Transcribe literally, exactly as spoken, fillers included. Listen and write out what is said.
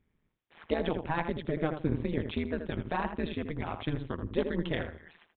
Schedule package pickups and see your cheapest and fastest shipping options from different carriers.